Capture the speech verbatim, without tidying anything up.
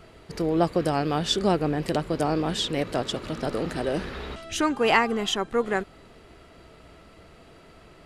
Lakodalmas, galgamenti lakodalmas népdalcsokrot adunk elő. Sonkoly Ágnes a program